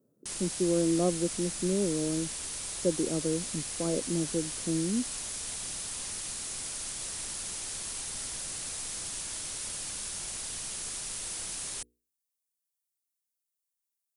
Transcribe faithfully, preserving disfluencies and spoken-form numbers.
"Since you were in love with Miss Milroy," said the other in quiet, measured tones.